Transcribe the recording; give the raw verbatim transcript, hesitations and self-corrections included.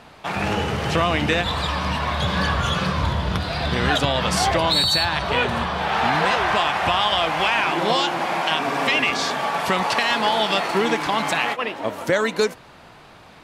Throwing deck. There is all the strong attack and met by Barlow. Wow, what a finish from Cam Oliver through the contact. A very good.